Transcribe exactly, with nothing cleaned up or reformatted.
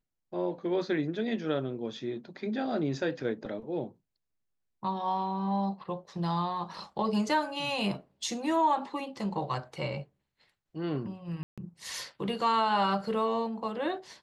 어, 그것을 인정해 주라는 것이 또 굉장한 인사이트가 있더라고. 아, 그렇구나. 어, 굉장히 중요한 포인트인 것 같아. 음, 우리가 그런 거를